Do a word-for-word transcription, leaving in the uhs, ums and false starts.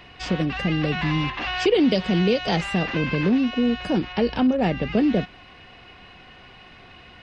Shirin kallabi, shirin da kan leƙa saƙo da lungu kan al'amura daban-daban.